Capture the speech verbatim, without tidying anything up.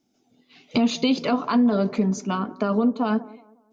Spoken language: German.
Er sticht auch andere Künstler, darunter